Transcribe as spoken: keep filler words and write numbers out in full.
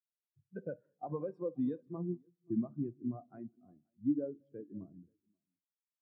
Aber weißt du, was wir jetzt machen? Wir machen jetzt immer eins eins. Jeder stellt immer eine.